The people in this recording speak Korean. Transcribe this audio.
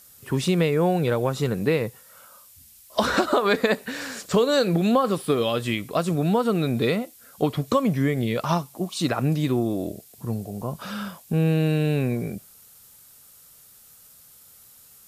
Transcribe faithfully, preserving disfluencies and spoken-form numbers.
조심해용이라고 하시는데 왜 저는 못 맞았어요. 아직 아직 못 맞았는데 어 독감이 유행이에요. 아 혹시 람디도 그런 건가? 음